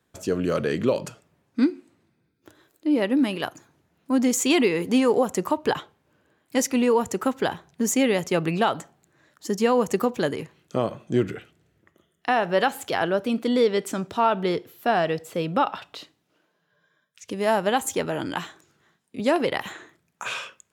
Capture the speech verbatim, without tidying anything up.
att jag vill göra dig glad. Mm. Då gör du mig glad. Och det ser du ju. Det är ju att återkoppla. Jag skulle ju återkoppla. Då ser du att jag blir glad. Så att jag återkopplade ju. Ja, det gjorde du. Överraska. Låt inte livet som par bli förutsägbart. Ska vi överraska varandra? Gör vi det?